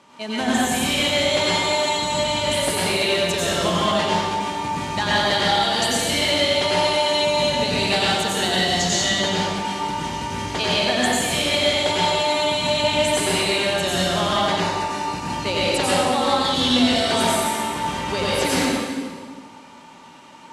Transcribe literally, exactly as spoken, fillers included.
In the city, city of Des Moines, not another city big enough to mention. In the city, city of Des Moines, they don't want emails with two